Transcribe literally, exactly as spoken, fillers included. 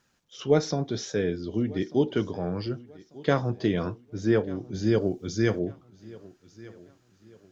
soixante-seize rue des Hautes Granges, quarante et un, zéro zéro zéro.